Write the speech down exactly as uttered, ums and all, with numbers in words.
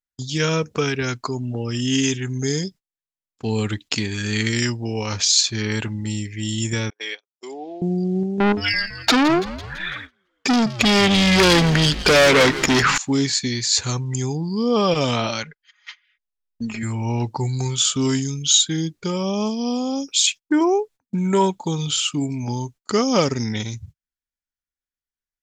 Ya para como irme, porque debo hacer mi vida de adulto, te quería invitar a que fueses a mi hogar. Yo, como soy un cetáceo, no consumo carne.